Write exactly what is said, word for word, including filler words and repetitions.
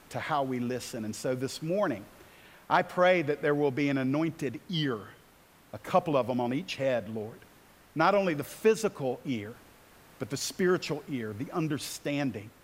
to how we listen. And so this morning, I pray that there will be an anointed ear, a couple of them on each head, Lord. Not only the physical ear, but the spiritual ear, the understanding